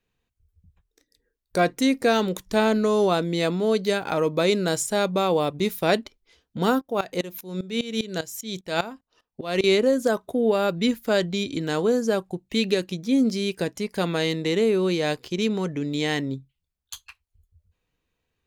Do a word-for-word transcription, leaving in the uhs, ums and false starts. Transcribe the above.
Katika mkutano wa mia moja arobaini na saba wa B F A D mwaka wa elfu mbili na sita, walieleza kuwa B F A D inaweza kupiga kijinji katika maendeleo ya kilimo duniani.